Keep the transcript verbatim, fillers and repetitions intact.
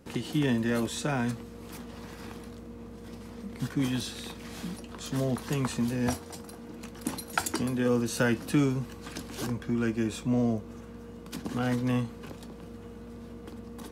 Okay, here on the outside, you can put just small things in there. And the other side too, you can put like a small magnet.